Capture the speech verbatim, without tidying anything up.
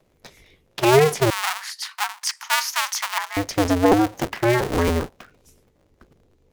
Garrett and Most worked closely together to develop the current lineup.